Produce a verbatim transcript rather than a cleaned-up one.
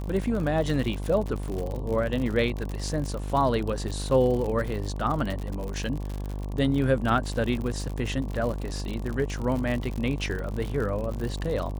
But if you imagine that he felt a fool, or at any rate that the sense of folly was his sole or his dominant emotion, then you have not studied with sufficient delicacy the rich romantic nature of the hero of this tale.